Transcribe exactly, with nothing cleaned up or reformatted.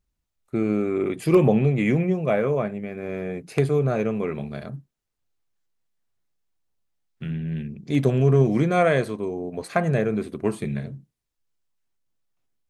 그 주로 먹는 게 육류인가요? 아니면은 채소나 이런 걸 먹나요? 음, 이 동물은 우리나라에서도 뭐 산이나 이런 데서도 볼 수 있나요?